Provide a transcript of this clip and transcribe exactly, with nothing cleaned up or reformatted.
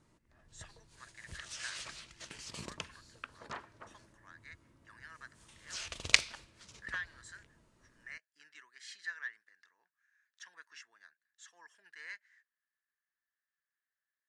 펑크락에 영향을 받은 건데요. 크라잉넛은 국내 인디록의 시작을 알린 밴드로 천구백구십오 년 서울 홍대에